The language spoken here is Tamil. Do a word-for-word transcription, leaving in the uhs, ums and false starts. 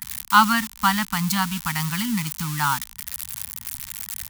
அவர் பல பஞ்சாபி படங்களில் நடித்துள்ளார்.